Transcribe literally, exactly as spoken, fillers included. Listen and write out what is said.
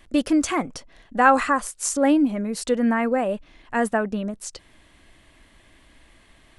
Be content, thou hast slain him who stood in thy way, as thou deemedst.